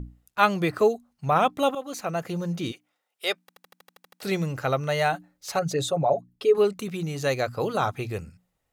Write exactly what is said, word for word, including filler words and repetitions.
आं बेखौ माब्लाबाबो सानाखैमोन दि एफ स्ट्रिमिं खालामनाया सानसे समाव केबोल टि भि नि जायगाखौ लाफैगोन!